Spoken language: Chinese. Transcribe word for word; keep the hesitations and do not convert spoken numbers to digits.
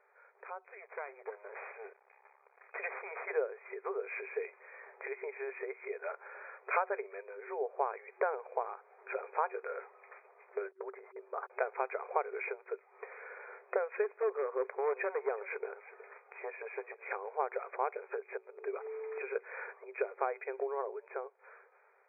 他最在意的呢是这个信息的写作者是谁，这个信息是谁写的，他在里面的弱化与淡化转发者的呃主体性吧，淡化转化者的身份。但 Facebook 和朋友圈的样式呢，其实是去强化转发者的身份的，对吧？就是你转发一篇公众号的文章，